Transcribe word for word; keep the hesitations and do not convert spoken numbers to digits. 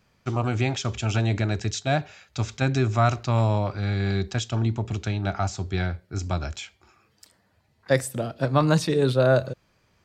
że mamy większe obciążenie genetyczne, to wtedy warto y, też tą lipoproteinę A sobie zbadać. Ekstra. Mam nadzieję, że